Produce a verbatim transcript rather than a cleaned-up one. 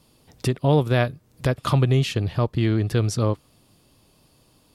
Did all of that, that combination help you in terms of